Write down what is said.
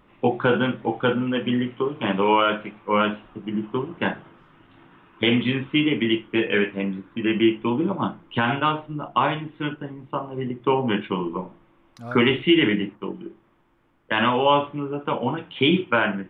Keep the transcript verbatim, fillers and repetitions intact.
o kadın o kadınla birlikte olurken, yani o erkek o erkekle birlikte olurken hemcinsiyle birlikte, evet hemcinsiyle birlikte oluyor ama kendi aslında aynı sınıftan insanla birlikte olmuyor çoğu zaman. Evet. Kölesiyle birlikte oluyor. Yani o aslında zaten ona keyif vermesi